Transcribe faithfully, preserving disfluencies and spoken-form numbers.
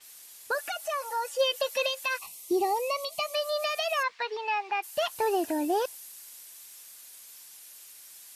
モカちゃんが教えてくれたいろんな見た目になれるアプリなんだって。どれどれ？